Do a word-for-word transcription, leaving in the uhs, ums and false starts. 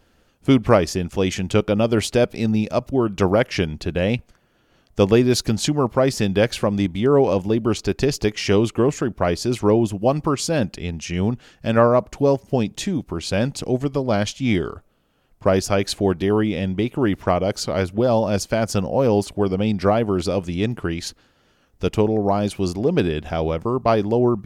Food price inflation took another step in the upward direction today. The latest consumer price index from the Bureau of Labor Statistics shows grocery prices rose one percent in June and are up twelve point two percent over the last year. Price hikes for dairy and bakery products as well as fats and oils were the main drivers of the increase. The total rise was limited, however, by lower